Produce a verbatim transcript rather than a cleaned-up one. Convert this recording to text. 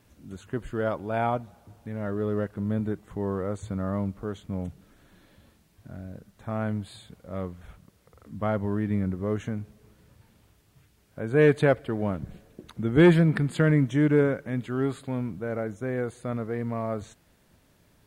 the scripture out loud. You know, I really recommend it for us in our own personal uh, times of Bible reading and devotion. Isaiah chapter one. The vision concerning Judah and Jerusalem that Isaiah, son of Amoz,